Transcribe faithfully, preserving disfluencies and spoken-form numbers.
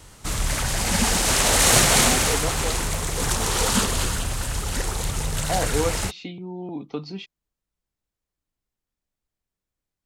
É, eu assisti o, todos os